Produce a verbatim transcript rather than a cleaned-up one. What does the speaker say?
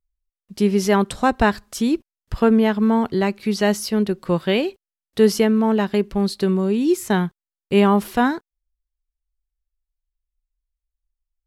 divisé en trois parties. Premièrement, l'accusation de Corée. Deuxièmement, la réponse de Moïse. Et enfin,